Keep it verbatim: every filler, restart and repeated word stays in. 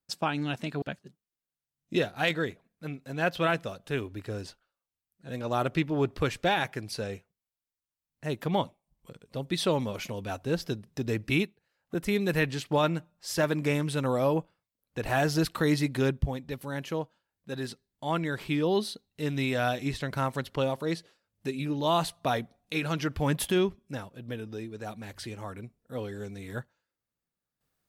satisfying than I think I expected. Yeah, I agree. And and that's what I thought too, because I think a lot of people would push back and say, hey, come on, don't be so emotional about this. Did, did they beat the team that had just won seven games in a row, that has this crazy good point differential, that is on your heels in the uh, Eastern Conference playoff race, that you lost by eight hundred points to? Now, admittedly, without Maxey and Harden earlier in the year.